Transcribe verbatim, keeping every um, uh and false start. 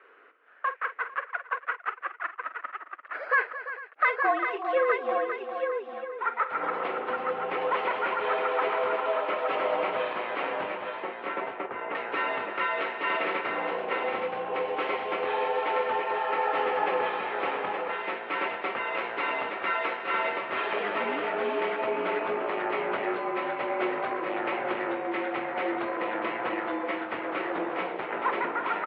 I'm going to kill you. I'm going to kill you.